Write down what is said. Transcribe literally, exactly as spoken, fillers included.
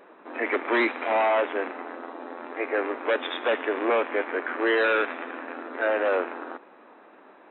take a brief pause and take a retrospective look at the career, kind of